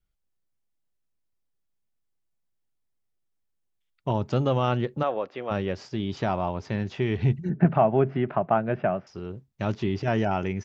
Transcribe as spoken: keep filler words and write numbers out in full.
哦，真的吗？也那我今晚也试一下吧。我先去跑步机跑半个小时，然后举一下哑铃，